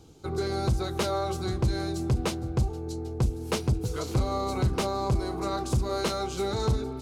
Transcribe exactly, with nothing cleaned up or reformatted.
Каждый день, в которой главный враг своя жизнь.